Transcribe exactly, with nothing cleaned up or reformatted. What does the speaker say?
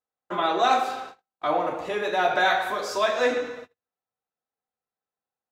To my left, I want to pivot that back foot slightly.